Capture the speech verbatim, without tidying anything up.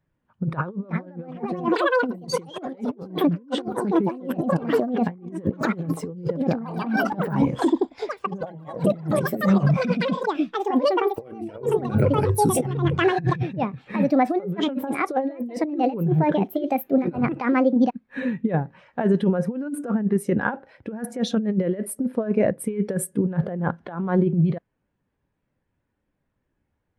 Und darüber wollen wir heute ein bisschen sprechen und wünschen uns natürlich eine Inspiration, die dafür auch dabei ist. Ja, also Thomas Hullens hat schon fast schon in der letzten Folge erzählt, dass du nach deiner damaligen wieder... Ja, also Thomas, hol uns doch ein bisschen ab. Du hast ja schon in der letzten Folge erzählt, dass du nach deiner damaligen wieder